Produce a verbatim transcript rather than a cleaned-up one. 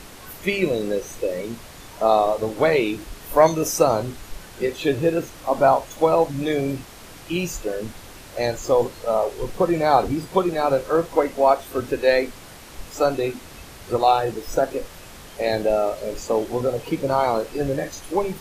feeling this thing, uh, the wave from the sun. It should hit us about twelve noon Eastern, and so uh, we're putting out, he's putting out an earthquake watch for today, Sunday, July the second, and, uh, and so we're going to keep an eye on it. In the next twenty